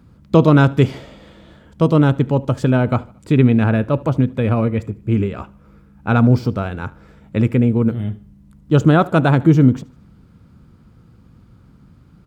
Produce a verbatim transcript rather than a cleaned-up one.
Toto näytti, Toto näytti Bottakselle aika silmin nähden, että oppas nyt ihan oikeasti hiljaa. Älä mussuta enää. Eli niin kun, mm. jos mä jatkan tähän kysymykseen,